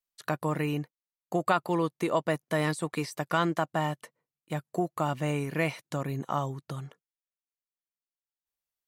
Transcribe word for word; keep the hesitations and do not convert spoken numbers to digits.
roskakoriin, kuka kulutti opettajan sukista kantapäät ja kuka vei rehtorin auton.